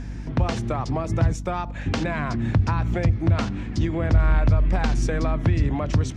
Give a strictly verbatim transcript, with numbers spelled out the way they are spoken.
Bus stop, must I stop? Nah, I think not. You and I are the past, c'est la vie, much respect.